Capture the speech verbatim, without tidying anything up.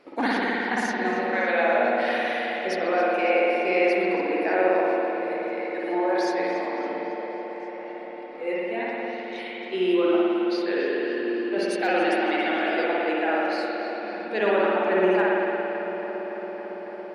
Sí, no, la verdad, es verdad que, que es muy complicado eh, moverse con evidencia y bueno, pues, eh, los escalones también me han parecido complicados, pero bueno, aprendizaje.